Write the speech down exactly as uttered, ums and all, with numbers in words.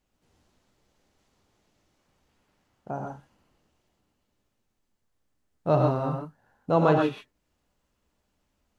Ah, aham. Não, mas